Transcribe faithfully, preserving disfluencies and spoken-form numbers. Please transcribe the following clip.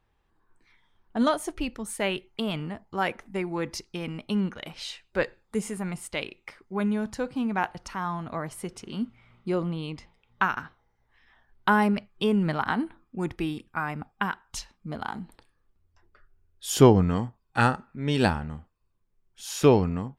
And lots of people say in like they would in English, but this is a mistake. When you're talking about a town or a city, you'll need a. I'm in Milan would be I'm at Milan. Sono a Milano. Sono